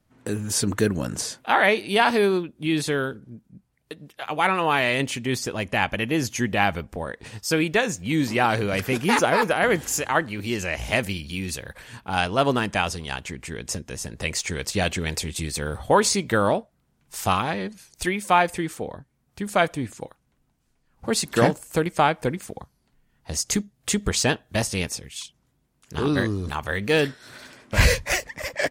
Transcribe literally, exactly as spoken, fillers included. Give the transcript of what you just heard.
some good ones. All right, Yahoo user. I don't know why I introduced it like that, but it is Drew Davenport. So he does use Yahoo. I think he's. I would. I would argue he is a heavy user. Uh, level nine thousand. Yeah, Drew. Drew had sent this in. Thanks, Drew. It's Yeah, Drew answers user. Horsey girl. Five three five three four two five three four. Horsey girl okay. thirty five thirty four has two two percent best answers. Not Ooh. very. Not very good. But